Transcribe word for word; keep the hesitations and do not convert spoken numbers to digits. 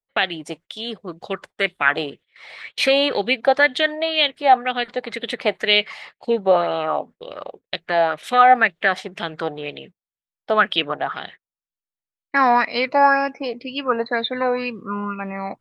পারি যে কি হ- ঘটতে পারে। সেই অভিজ্ঞতার জন্যেই আর কি আমরা হয়তো কিছু কিছু ক্ষেত্রে খুব আহ, আহ, একটা ফার্ম একটা সিদ্ধান্ত নিয়ে নিই। তোমার কি মনে হয়? হ্যাঁ, এটা ঠি- ঠিকই বলেছো আসলে ওই উম, মানে